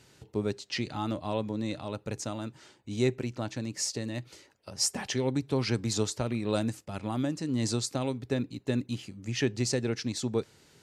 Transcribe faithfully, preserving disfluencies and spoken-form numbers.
odpoveď či áno alebo nie, ale predsa len je pritlačený k stene. Stačilo by to, že by zostali len v parlamente? Nezostalo by ten, ten ich vyše desaťročný súboj